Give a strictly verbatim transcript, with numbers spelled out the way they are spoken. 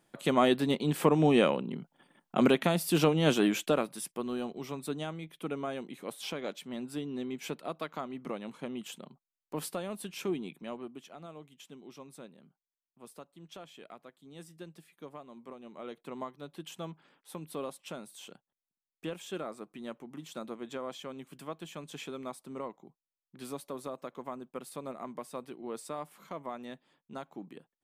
a jedynie informuje o nim. Amerykańscy żołnierze już teraz dysponują urządzeniami, które mają ich ostrzegać między innymi przed atakami bronią chemiczną. Powstający czujnik miałby być analogicznym urządzeniem. W ostatnim czasie ataki niezidentyfikowaną bronią elektromagnetyczną są coraz częstsze. Pierwszy raz opinia publiczna dowiedziała się o nich w dwa tysiące siedemnastym roku, gdy został zaatakowany personel ambasady U S A w Hawanie na Kubie.